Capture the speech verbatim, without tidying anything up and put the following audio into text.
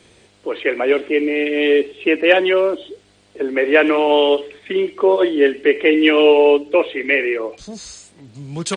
Pues si el mayor tiene siete años, el mediano cinco y el pequeño dos y medio. Uf, mucho